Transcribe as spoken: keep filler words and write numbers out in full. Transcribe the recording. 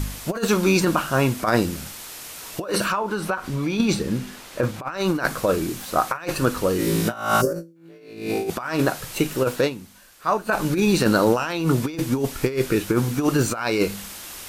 What is the reason behind buying them? What is, how does that reason of buying that clothes, that item of clothes, that, buying that particular thing, how does that reason align with your purpose, with your desire?